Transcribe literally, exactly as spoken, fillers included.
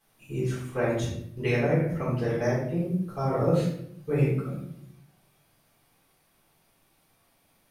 is French, derived from the Latin "carrus", vehicle.